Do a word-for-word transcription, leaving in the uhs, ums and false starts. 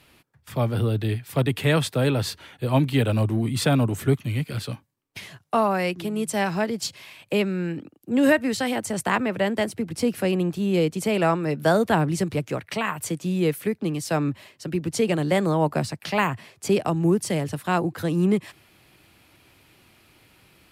fra, hvad hedder det, fra det kaos, der ellers øh, omgiver dig, når du, især når du er flygtning, ikke? Altså. Og uh, Kenita Hodic, øhm, nu hørte vi jo så her til at starte med, hvordan Dansk Bibliotekforening, de, de taler om, hvad der ligesom bliver gjort klar til de uh, flygtninge, som, som bibliotekerne landet over gør sig klar til at modtage, altså fra Ukraine.